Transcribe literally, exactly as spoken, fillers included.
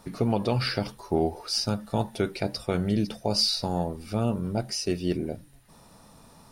Rue du Commandant Charcot, cinquante-quatre mille trois cent vingt Maxéville